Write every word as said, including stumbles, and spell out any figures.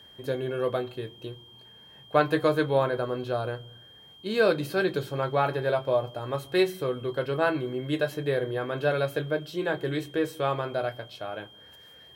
iniziano i loro banchetti. Quante cose buone da mangiare. Io di solito sono a guardia della porta, ma spesso il duca Giovanni mi invita a sedermi a mangiare la selvaggina che lui spesso ama andare a cacciare.